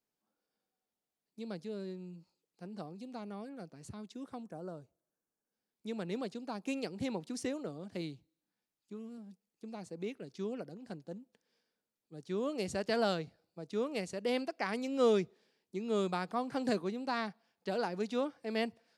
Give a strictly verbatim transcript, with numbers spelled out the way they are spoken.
Nhưng mà chưa thỉnh thoảng chúng ta nói là tại sao Chúa không trả lời. Nhưng mà nếu mà chúng ta kiên nhẫn thêm một chút xíu nữa thì Chúa, chúng ta sẽ biết là Chúa là đấng thành tín. Và Chúa Ngài sẽ trả lời. Và Chúa Ngài sẽ đem tất cả những người, những người bà con thân thực của chúng ta trở lại với Chúa. Amen.